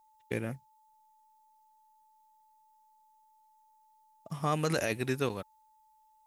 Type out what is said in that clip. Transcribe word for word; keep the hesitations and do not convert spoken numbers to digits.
फिर हाँ मतलब एग्री तो होगा।